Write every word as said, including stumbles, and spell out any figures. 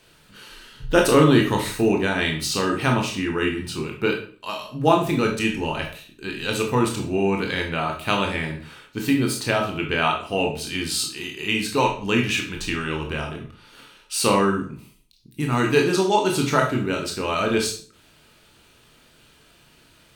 That's only across four games, so how much do you read into it? But uh, one thing I did like, as opposed to Ward and uh, Callaghan, the thing that's touted about Hobbs is he's got leadership material about him. So, you know, there's a lot that's attractive about this guy. I just...